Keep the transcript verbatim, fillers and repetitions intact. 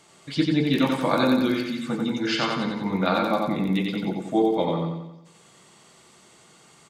Kippnick jedoch vor allem durch die von ihm geschaffenen Kommunalwappen in Mecklenburg-Vorpommern.